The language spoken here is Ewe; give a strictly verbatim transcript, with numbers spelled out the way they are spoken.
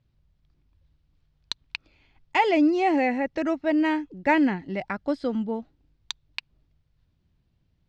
Ele nyiehe ɣetoɖoƒe na Ghana le Akosombo